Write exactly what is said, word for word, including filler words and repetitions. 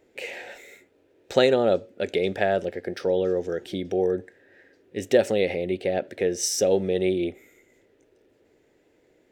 playing on a, a gamepad, like a controller over a keyboard, is definitely a handicap because so many